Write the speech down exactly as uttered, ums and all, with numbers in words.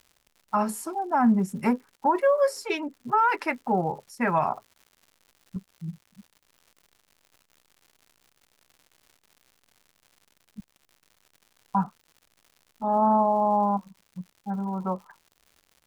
あ、そうなんですね。え、ご両親は結構世話。あ、ああ、なるほど。